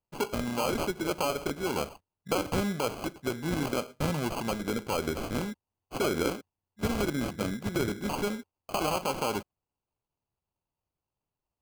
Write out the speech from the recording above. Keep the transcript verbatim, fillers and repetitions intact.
mavi şekilde tarif ediyorlar. Ben en basit ve bu yüzden en hoşuma gideni paylaşayım. Şöyle, gözlerinizden güzeli düşün, Allah'a tasarruf.